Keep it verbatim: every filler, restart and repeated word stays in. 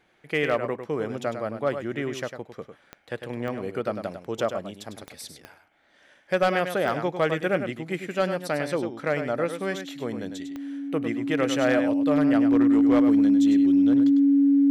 세르게이 라브로프 외무장관과 유리 우샤코프 대통령 외교담당 보좌관이 참석했습니다. 회담에 앞서 양국 관리들은 미국이 휴전 협상에서 우크라이나를 소외시키고 있는지, 또 미국이 러시아에 어떠한 양보를 요구하고 있는지 묻는